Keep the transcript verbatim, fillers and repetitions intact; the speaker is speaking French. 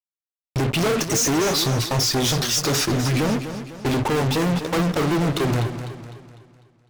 Les pilotes essayeurs sont le Français Jean-Christophe Guillon et le Colombien Juan Pablo Montoya.